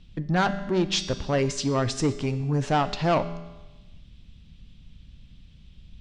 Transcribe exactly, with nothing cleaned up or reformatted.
could not reach the place you are seeking without help.